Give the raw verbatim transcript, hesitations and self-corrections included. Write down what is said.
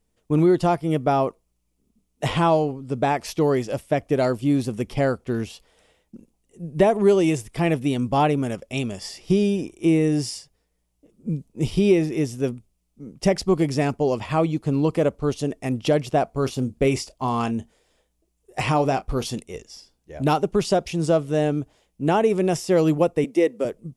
when we were talking about how the backstories affected our views of the characters, that really is kind of the embodiment of Amos. He is, he is, is the textbook example of how you can look at a person and judge that person based on how that person is. Yeah. Not the perceptions of them, not even necessarily what they did, but